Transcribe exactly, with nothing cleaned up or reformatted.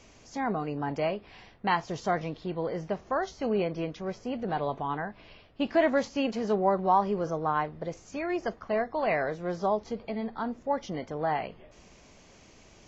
ceremony Monday. Master Sergeant Keeble is the first Sioux Indian to receive the Medal of Honor. He could have received his award while he was alive, but a series of clerical errors resulted in an unfortunate delay.